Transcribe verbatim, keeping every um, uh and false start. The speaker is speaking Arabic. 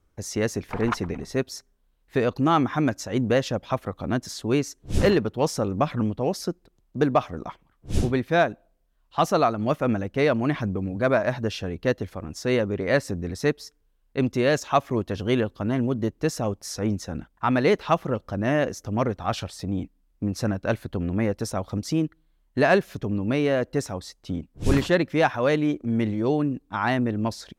السياسي الفرنسي دي ليسيبس في إقناع محمد سعيد باشا بحفر قناة السويس اللي بتوصل البحر المتوسط بالبحر الأحمر. وبالفعل حصل على موافقة ملكية منحت بموجبها إحدى الشركات الفرنسية برئاسة دي ليسيبس امتياز حفر وتشغيل القناة لمدة تسعة وتسعين سنة. عملية حفر القناة استمرت عشر سنين من سنة ألف وثمانمائة وتسعة وخمسين ل ألف وثمانمائة وتسعة وستين، واللي شارك فيها حوالي مليون عامل مصري